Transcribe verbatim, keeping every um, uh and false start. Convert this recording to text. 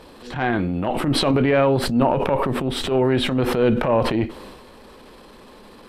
hand, not from somebody else, not apocryphal stories from a third party.